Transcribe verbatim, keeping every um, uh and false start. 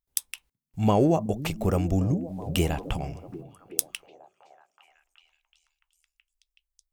Maua okikore mbulu gi ratong'.